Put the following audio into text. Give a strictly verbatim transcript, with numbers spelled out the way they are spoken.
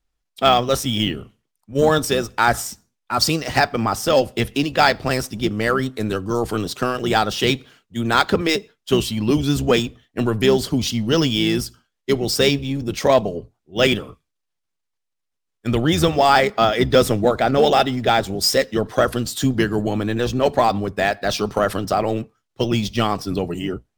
Uh, let's see here. Warren says, I, I've seen it happen myself. If any guy plans to get married and their girlfriend is currently out of shape, do not commit till she loses weight and reveals who she really is. It will save you the trouble later. And the reason why uh, it doesn't work, I know a lot of you guys will set your preference to bigger women, and there's no problem with that. That's your preference. I don't police Johnsons over here.